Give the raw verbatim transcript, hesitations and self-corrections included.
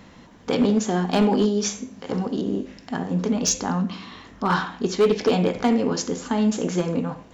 That means uh, M O E's M O E uh, internet is down. Wow, it's very difficult, and that time it was the science exam, you know.